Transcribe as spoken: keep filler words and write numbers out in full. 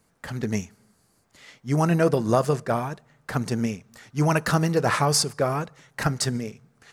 Come to me. You want to know the love of God? Come to me. You want to come into the house of God? Come to me.